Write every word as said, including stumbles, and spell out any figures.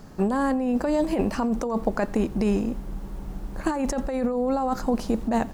หน้านี้ก็ยังเห็นทำตัวปกติดีใครจะไปรู้แล้วว่าเขาคิดแบบ